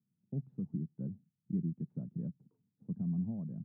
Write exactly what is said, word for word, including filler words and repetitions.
också skiter i rikets säkerhet, så kan man ha det.